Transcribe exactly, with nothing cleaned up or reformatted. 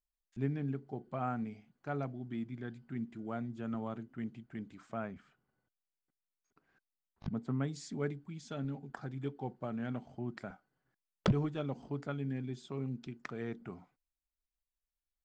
le neng le kopane ka la bobedi la di twenty-one January twenty twenty-five. Motsamaisi wa dipuisano o qhadile kopano ya lekgotla le hoja lekgotla le ne le so nke qeto.